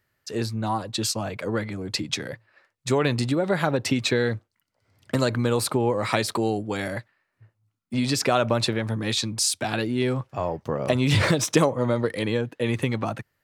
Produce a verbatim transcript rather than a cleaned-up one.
is not just like a regular teacher. Jordan, did you ever have a teacher in like middle school or high school where you just got a bunch of information spat at you? Oh, bro. And you just don't remember any of anything about the